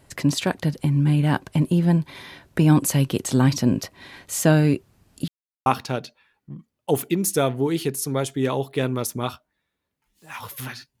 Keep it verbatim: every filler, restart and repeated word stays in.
It's constructed and made up, and even Beyoncé gets lightened. So gemacht hat auf Insta, wo ich jetzt zum Beispiel ja auch gern was mache.